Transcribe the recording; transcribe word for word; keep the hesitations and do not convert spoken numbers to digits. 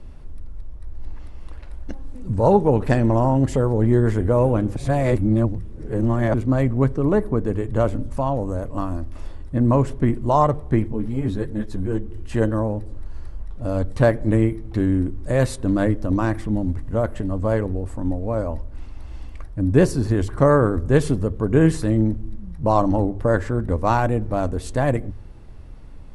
Vogel came along several years ago and said, you know, and it was made with the liquid that it doesn't follow that line. And most people, a lot of people use it, and it's a good general uh, technique to estimate the maximum production available from a well. And this is his curve. This is the producing bottom hole pressure divided by the static